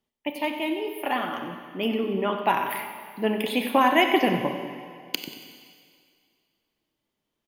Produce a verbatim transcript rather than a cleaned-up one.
Petai gen i frân neu lwynog bach, byddwn yn gallu chwarae gyda nhw.